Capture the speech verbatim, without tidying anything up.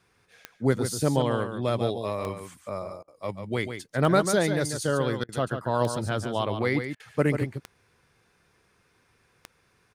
with, with a similar, similar level of uh, of weight. weight. And I'm and not I'm saying necessarily that Tucker Carlson has a lot of weight, but in, in